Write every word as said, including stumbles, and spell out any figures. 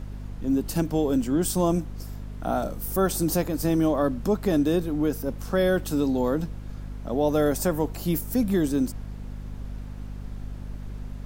in the temple in Jerusalem. Uh, First and Second Samuel are bookended with a prayer to the Lord. Uh, while there are several key figures in